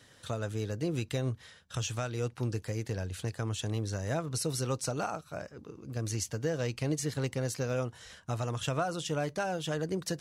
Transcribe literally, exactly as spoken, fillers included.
יכלה להביא ילדים, והיא כן חשבה להיות פונדקאית אליה, לפני כמה שנים זה היה, ובסוף זה לא צלח, גם זה הסתדר, היא כן הצליחה להיכנס להיריון, אבל המחשבה הזאת שלה הייתה שהילדים קצת